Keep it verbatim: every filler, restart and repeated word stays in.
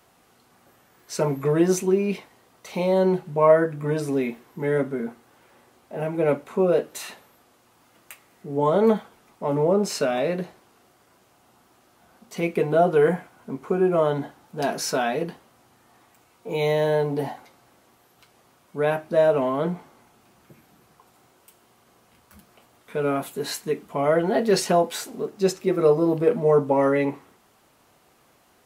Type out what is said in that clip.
some grizzly, tan barred grizzly marabou. And I'm going to put one on one side, take another and put it on that side, and wrap that on. Cut off this thick part, and that just helps just give it a little bit more barring.